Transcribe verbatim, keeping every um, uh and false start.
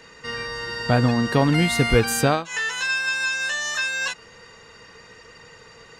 Bah non, une cornemuse ça peut être ça.